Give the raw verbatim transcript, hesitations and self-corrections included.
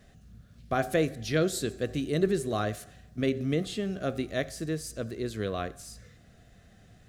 By faith, Joseph, at the end of his life, made mention of the exodus of the Israelites